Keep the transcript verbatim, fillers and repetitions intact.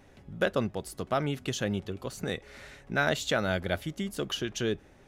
Beton pod stopami, w kieszeni tylko sny. Na ścianach graffiti, co krzyczy: